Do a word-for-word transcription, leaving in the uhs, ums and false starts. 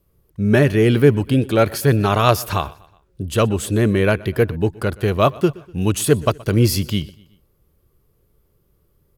میں railway booking clerk سے ناراض تھا جب اس نے میرا ٹکٹ بک کرتے وقت مجھ سے بدتمیزی کی۔